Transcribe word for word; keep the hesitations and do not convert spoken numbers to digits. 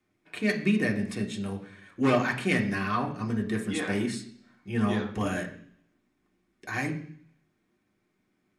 I can't be that intentional. Well, I can now. I'm in a different yeah. space, you know, yeah. but I